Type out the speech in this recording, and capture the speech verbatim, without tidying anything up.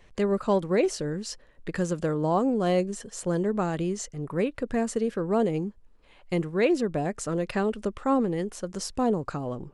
They were called racers because of their long legs, slender bodies, and great capacity for running, and razorbacks on account of the prominence of the spinal column.